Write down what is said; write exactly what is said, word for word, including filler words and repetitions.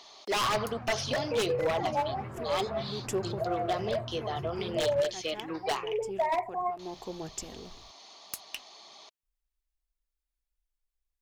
La agrupación llegó a la final del programa y quedaron en el tercer lugar.